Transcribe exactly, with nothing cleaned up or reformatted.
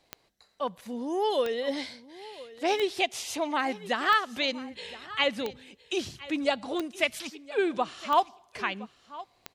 Obwohl, Obwohl, wenn ich jetzt schon mal da schon bin, mal da also bin, ich bin ja grundsätzlich, bin ja grundsätzlich überhaupt kein